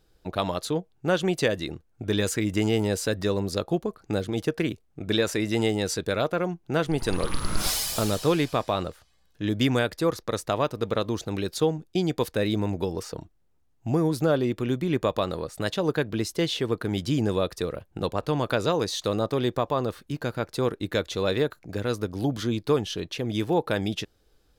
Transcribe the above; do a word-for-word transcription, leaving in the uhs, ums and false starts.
Комацу нажмите один. Для соединения с отделом закупок нажмите три. Для соединения с оператором нажмите ноль. Анатолий Попанов. Любимый актер с простовато-добродушным лицом и неповторимым голосом. Мы узнали и полюбили Попанова сначала как блестящего комедийного актера, но потом оказалось, что Анатолий Попанов и как актер, и как человек гораздо глубже и тоньше, чем его комичество.